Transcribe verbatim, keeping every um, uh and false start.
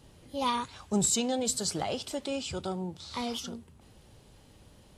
Ja. Und Singen, ist das leicht für dich? Oder? Also,